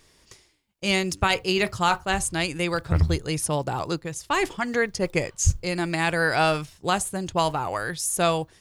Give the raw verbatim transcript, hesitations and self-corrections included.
And by eight o'clock last night, they were completely sold out. Lucas, five hundred tickets in a matter of less than twelve hours. So